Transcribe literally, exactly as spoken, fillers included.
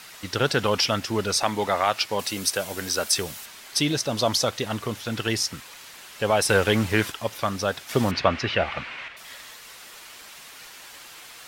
Die dritte Deutschlandtour des Hamburger Radsportteams der Organisation. Ziel ist am Samstag die Ankunft in Dresden. Der Weiße Ring hilft Opfern seit fünfundzwanzig Jahren.